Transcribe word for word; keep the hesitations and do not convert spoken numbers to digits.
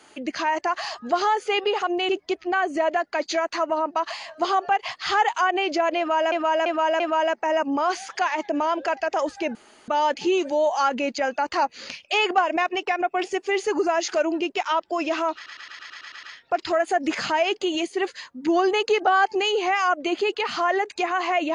दिखाया था, वहाँ से भी हमने कितना ज़्यादा कचरा था वहाँ पर वहाँ पर हर आने जाने वाला वाला वाला वाला पहला मास्क का एहतमाम करता था, उसके बाद ही वो आगे चलता था। एक बार मैं अपने कैमरा पर से फिर से गुजारिश करूँगी कि आपको यहाँ पर थोड़ा सा दिखाए कि ये सिर्फ बोलने की बात नहीं है। आप देखिए कि हालत क्या है।